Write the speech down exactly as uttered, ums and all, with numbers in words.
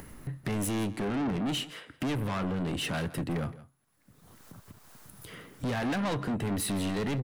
benzeri görülmemiş bir varlığını işaret ediyor. Yerli halkın temsilcileri